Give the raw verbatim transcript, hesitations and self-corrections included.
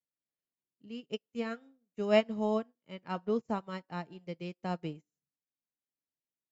Lee Ek Tieng, Joan Hon and Abdul Samad are in the database.